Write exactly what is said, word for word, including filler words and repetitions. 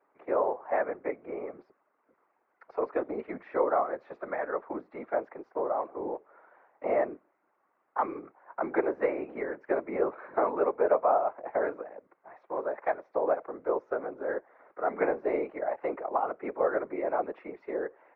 Hill having big games. So it's going to be a huge showdown. It's just a matter of whose defense can slow down who. And I'm I'm going to say here it's going to be a, a little bit of a, I suppose I kind of stole that from Bill Simmons there, but I'm going to say here, I think a lot of people are going to be in on the Chiefs here.